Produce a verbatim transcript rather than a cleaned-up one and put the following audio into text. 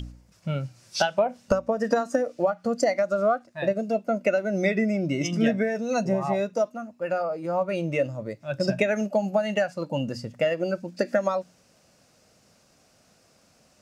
হুম তারপর তারপর যেটা আছে ওয়াটটা হচ্ছে এক হাজার ওয়াট এটা কিন্তু আপনার কেরাবিন মেড ইন ইন্ডিয়া স্টিল বের না যেহেতু আপনার এটা ই হবে ইন্ডিয়ান হবে কিন্তু কেরাবিন কোম্পানিটা আসলে কোন দেশের কেরাবিনের প্রত্যেকটা মাল